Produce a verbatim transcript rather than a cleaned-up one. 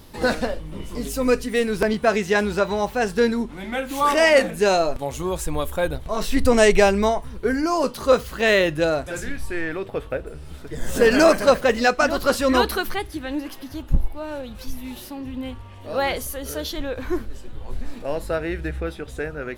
Ils sont motivés, nos amis parisiens. Nous avons en face de nous Fred. Bonjour, c'est moi Fred. Ensuite on a également l'autre Fred. Salut, c'est l'autre Fred. C'est l'autre Fred, il n'a pas d'autre surnom. L'autre Fred qui va nous expliquer pourquoi il pisse du sang du nez. Ouais, sachez-le. Non, ça arrive des fois sur scène avec